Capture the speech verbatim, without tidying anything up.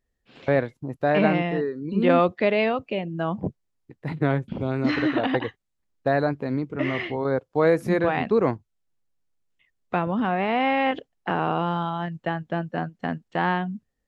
A ver, está delante Eh, de mí. yo creo que no. está- no, no, no creo que la pegue. Está delante de mí, pero no puedo ver. Puede ser el Bueno, futuro. vamos a ver. Ah, tan, tan, tan, tan, tan.